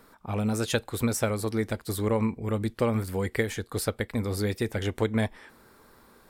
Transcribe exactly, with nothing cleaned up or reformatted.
ale na začiatku sme sa rozhodli takto z úrom urobiť to len v dvojke, všetko sa pekne dozviete, takže poďme